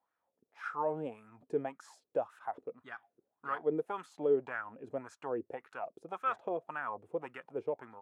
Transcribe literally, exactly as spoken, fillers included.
trying to make stuff happen. Yeah. Right, when the film slowed down is when the story picked up. So the first yeah. half an hour before they get to the shopping mall,